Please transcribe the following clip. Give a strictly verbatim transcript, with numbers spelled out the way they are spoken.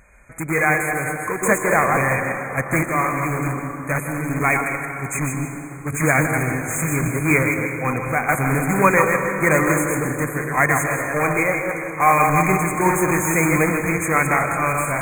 to get access. Go check it out, man. I think um, you will definitely like what you what you have to see and hear on the platform. If you want to get a list of the different artists that's on there, um, you can just go to the same link, patreon dot com.